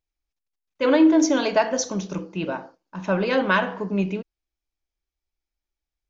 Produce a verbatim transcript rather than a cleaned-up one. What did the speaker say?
Té una intencionalitat desconstructiva: afeblir el marc cognitiu.